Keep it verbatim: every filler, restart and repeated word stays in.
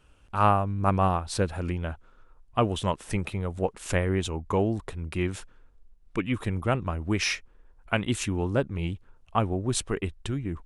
"Ah, mamma," said Helena, "I was not thinking of what fairies or gold can give, but you can grant my wish, and if you will let me, I will whisper it to you."